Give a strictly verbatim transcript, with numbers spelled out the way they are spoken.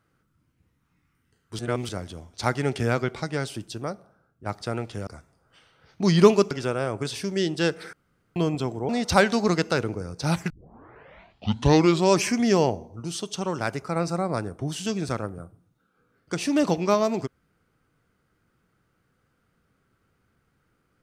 무슨 말인지 알죠? 자기는 계약을 파기할 수 있지만 약자는 계약. 뭐 이런 것들이잖아요. 그래서 휴미 이제 논적으로 잘도 그러겠다 이런 거예요. 잘. 그래서 휴미요, 루소처럼 라디칼한 사람 아니야. 보수적인 사람이야. 그러니까 휴메 건강하면 그